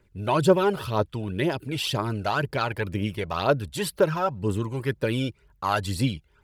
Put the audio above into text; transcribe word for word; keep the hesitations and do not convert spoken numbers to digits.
نوجوان خاتون نے اپنی شاندار کارکردگی کے بعد جس طرح بزرگوں کے تئیں عاجزی